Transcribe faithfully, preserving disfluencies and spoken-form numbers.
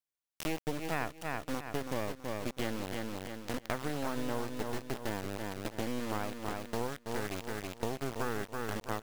Here's the cap, not the dead, begin with, and everyone knows that this is them, within my, my four thirty, older bird,